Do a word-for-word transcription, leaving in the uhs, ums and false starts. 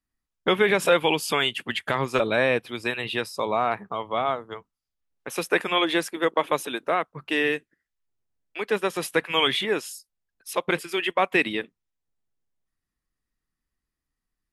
Eu vejo essa evolução aí, tipo, de carros elétricos, energia solar, renovável, essas tecnologias que veio para facilitar, porque muitas dessas tecnologias só precisam de bateria.